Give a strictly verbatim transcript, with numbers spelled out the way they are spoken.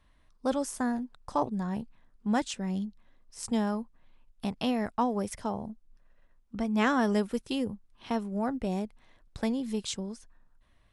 Little sun, cold night, much rain, snow, and air always cold. But now I live with you, have warm bed, plenty victuals,